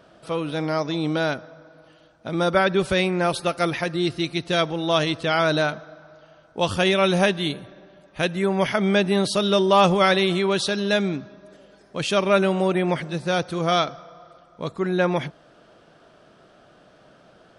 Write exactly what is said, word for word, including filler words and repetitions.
فوزا عظيما. أما بعد، فإن أصدق الحديث كتاب الله تعالى، وخير الهدي هدي محمد صلى الله عليه وسلم، وشر الأمور محدثاتها، وكل محدث